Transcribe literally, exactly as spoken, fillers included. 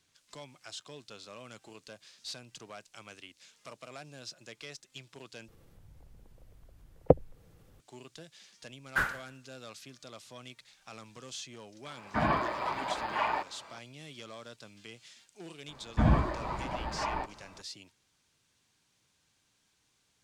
com escoltes de l'Ona Curta s'han trobat a Madrid. Per parlar-nos d'aquest important curta, tenim a l'altra banda del fil telefònic a l'Ambrosio Wang, exterior d'Espanya i alhora també organitzador del N X vuitanta-cinc.